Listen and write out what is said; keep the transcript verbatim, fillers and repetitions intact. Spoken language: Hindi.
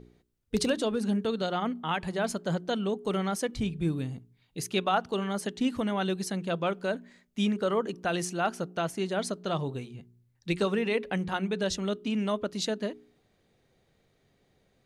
पिछले चौबीस घंटों के दौरान आठ हज़ार सतहत्तर लोग कोरोना से ठीक भी हुए हैं। इसके बाद कोरोना से ठीक होने वालों की संख्या बढ़कर तीन करोड़ इकतालीस लाख सत्तासी हज़ार सत्रह हो गई है। रिकवरी रेट अंठानवे दशमलव तीन नौ प्रतिशत है।